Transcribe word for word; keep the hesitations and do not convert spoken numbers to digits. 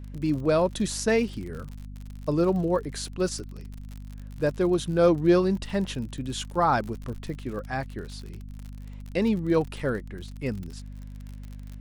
be well to say here, a little more explicitly, that there was no real intention to describe with particular accuracy any real characters in this.